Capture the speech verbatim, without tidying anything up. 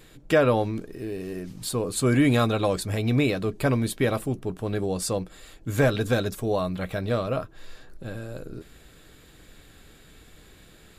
de, så, så är det ju inga andra lag som hänger med. Då kan de ju spela fotboll på en nivå som väldigt, väldigt få andra kan göra.